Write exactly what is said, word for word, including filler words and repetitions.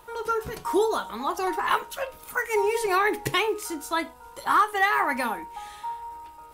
Unlocked orange paint. Cool, I've unlocked orange paint. I'm freaking using orange paint since like half an hour ago.